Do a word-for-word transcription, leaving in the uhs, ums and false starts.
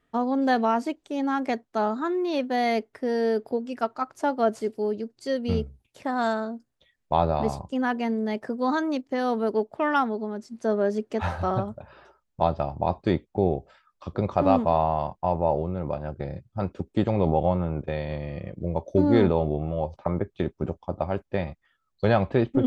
아, 근데 맛있긴 하겠다. 한 입에 그 고기가 꽉 차가지고 육즙이 응, 캬. 맞아. 맛있긴 하겠네. 그거 한 입 베어 물고 콜라 먹으면 진짜 맛있겠다. 맞아. 맛도 있고, 가끔 응, 가다가, 아, 막 오늘 만약에 한 두 끼 정도 먹었는데, 뭔가 고기를 응. 너무 못 먹어서 단백질이 부족하다 할 때, 그냥 트리플